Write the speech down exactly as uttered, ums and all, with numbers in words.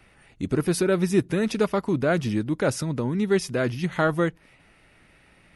e professora visitante da Faculdade de Educação da Universidade de Harvard,